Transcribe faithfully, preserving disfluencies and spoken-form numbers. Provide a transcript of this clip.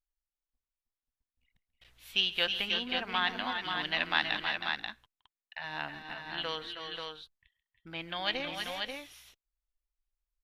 Sí, yo tengo un hermano y una hermana, una hermana. Am, los, los menores